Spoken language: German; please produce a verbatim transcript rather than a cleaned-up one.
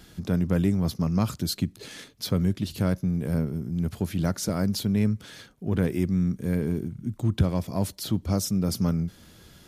dann überlegen, was man macht. Es gibt zwei Möglichkeiten, eine Prophylaxe einzunehmen oder eben gut darauf aufzupassen, dass man